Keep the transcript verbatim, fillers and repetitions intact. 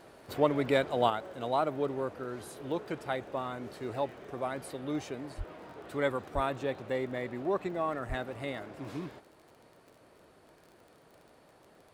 It's one we get a lot, and a lot of woodworkers look to Titebond to help provide solutions to whatever project they may be working on or have at hand. Mm-hmm.